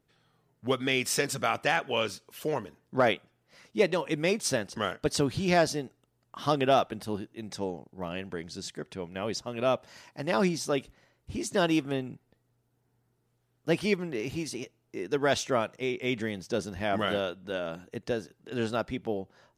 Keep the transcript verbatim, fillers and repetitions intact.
what made sense about that was Foreman. Right. Yeah, no, it made sense. Right. But so he hasn't hung it up until until Ryan brings the script to him. Now he's hung it up, and now he's like, he's not even like even he's the restaurant Adrian's doesn't have right. the the it does. There's not people